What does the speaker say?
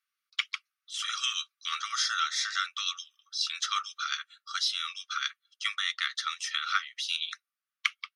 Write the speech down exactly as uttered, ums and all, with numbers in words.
随后，广州市的市政道路、行车路牌和行人路牌均被改成全汉语拼音。